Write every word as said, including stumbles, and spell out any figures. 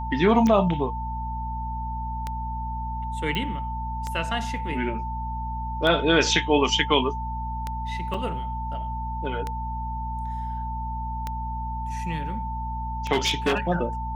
Biliyorum ben bunu. Söyleyeyim mi? İstersen şık vereyim. Buyurun. Ben, evet şık olur, şık olur. Şık olur mu? Tamam. Evet. Düşünüyorum. Çok şık yapma da.